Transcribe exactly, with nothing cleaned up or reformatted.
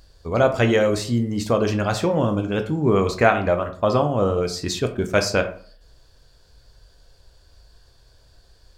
Voilà, après il y a aussi une histoire de génération, hein, malgré tout. Oscar, il a vingt-trois ans, euh, c'est sûr que face à